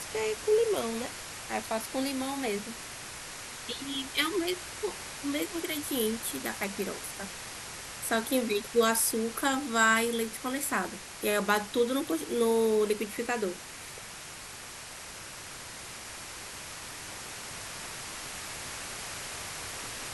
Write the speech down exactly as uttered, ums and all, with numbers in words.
que é com limão, né? Aí eu faço com limão mesmo. E é o mesmo, o mesmo ingrediente da caipirosca. Só que em vez do açúcar, vai o leite condensado. E aí eu bato tudo no, no liquidificador.